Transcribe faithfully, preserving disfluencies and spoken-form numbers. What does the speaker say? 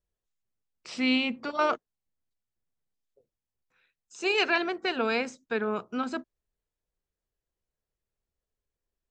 Sí, tú, sí, realmente lo es, pero no sé